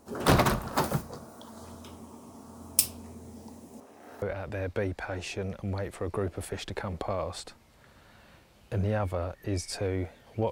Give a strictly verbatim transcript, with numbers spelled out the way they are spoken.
Go out there, be patient and wait for a group of fish to come past. And the other is to